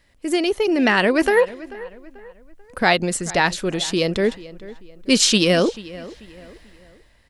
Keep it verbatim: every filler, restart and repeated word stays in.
"Is anything the matter with her?" cried Missus Dashwood as she entered. "Is she ill?"